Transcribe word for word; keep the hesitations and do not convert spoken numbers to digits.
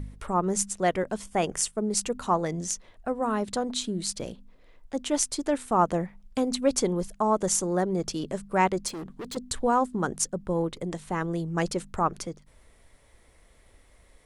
promised letter of thanks from Mister Collins arrived on Tuesday, addressed to their father and written with all the solemnity of gratitude which a twelve months' abode in the family might have prompted.